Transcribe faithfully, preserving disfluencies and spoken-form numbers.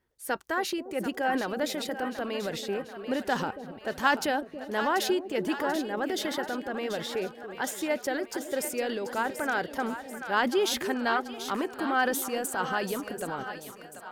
सप्ताशीत्यधिक नवदशशतं तमे वर्षे मृतः तथा च नवाशीत्यधिक नवदशशतं तमे वर्षे अस्य चलच्चित्रस्य लोकार्पणार्थं राजेश खन्ना अमितकुमारस्य साहाय्यं कृतवान्।